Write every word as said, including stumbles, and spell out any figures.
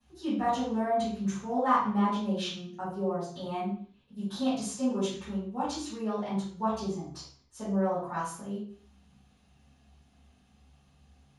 You'd better learn to control that imagination of yours, Anne, if you can't distinguish between what is real and what isn't, said Marilla crossly.